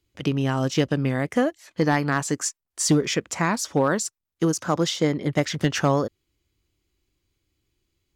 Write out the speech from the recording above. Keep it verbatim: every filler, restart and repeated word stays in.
Epidemiology of America, the Diagnostics Stewardship Task Force. It was published in Infection Control